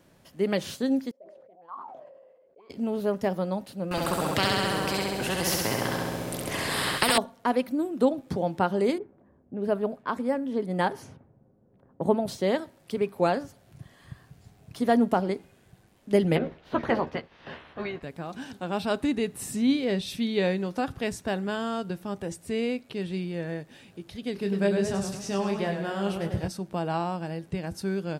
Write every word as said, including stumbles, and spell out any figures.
des machines qui s'expriment là. Et nos intervenantes ne manqueront pas d'évoquer, je l'espère. Alors, avec nous, donc, pour en parler, nous avions Ariane Gélinas, romancière québécoise, qui va nous parler d'elle-même, se présenter. Oui, d'accord. Alors, enchantée d'être ici. Je suis une auteure principalement de fantastique. J'ai euh, écrit quelques nouvelles de science-fiction également. Je m'intéresse au polar, à la littérature